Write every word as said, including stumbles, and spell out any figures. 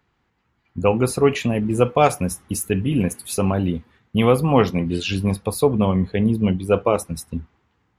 Долгосрочная безопасность и стабильность в Сомали невозможны без жизнеспособного механизма безопасности.